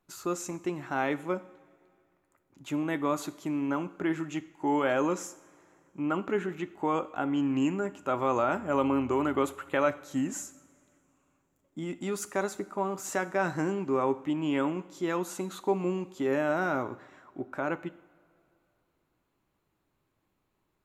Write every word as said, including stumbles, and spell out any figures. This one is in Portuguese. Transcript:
pessoas sentem raiva de um negócio que não prejudicou elas, não prejudicou a menina que tava lá, ela mandou o negócio porque ela quis, e, e os caras ficam se agarrando à opinião que é o senso comum, que é, ah, o cara